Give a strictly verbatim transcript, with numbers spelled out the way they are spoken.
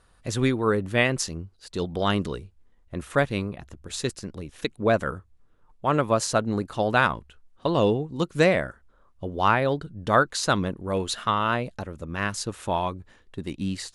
As we were advancing, still blindly, and fretting at the persistently thick weather, one of us suddenly called out, "Hello, look there!" A wild, dark summit rose high out of the mass of fog to the east